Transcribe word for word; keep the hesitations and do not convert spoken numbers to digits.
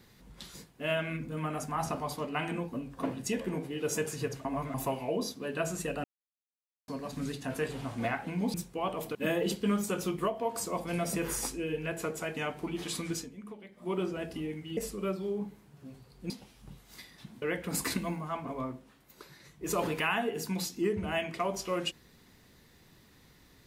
Ähm, wenn man das Masterpasswort lang genug und kompliziert genug wählt, das setze ich jetzt mal voraus, weil das ist ja dann was man sich tatsächlich noch merken muss. Board auf der äh, ich benutze dazu Dropbox, auch wenn das jetzt äh, in letzter Zeit ja politisch so ein bisschen inkorrekt wurde, seit die irgendwie ist oder so Directors genommen haben, aber ist auch egal, es muss irgendein Cloud Storage